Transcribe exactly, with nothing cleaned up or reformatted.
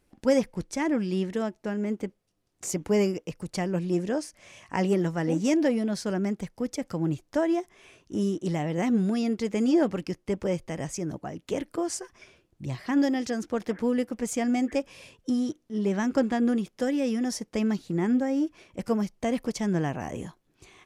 puede escuchar un libro. Actualmente se puede escuchar los libros, alguien los va leyendo y uno solamente escucha, es como una historia, y, y la verdad es muy entretenido porque usted puede estar haciendo cualquier cosa, viajando en el transporte público especialmente, y le van contando una historia y uno se está imaginando ahí, es como estar escuchando la radio.